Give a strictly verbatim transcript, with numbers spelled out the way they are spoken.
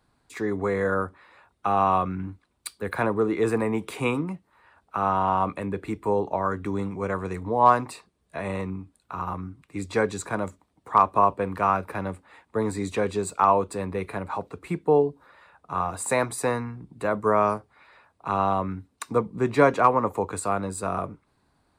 where um, there kind of really isn't any king, um, and the people are doing whatever they want, and um, these judges kind of prop up, and God kind of brings these judges out, and they kind of help the people. Uh, Samson, Deborah. Um, the, the judge I want to focus on is uh,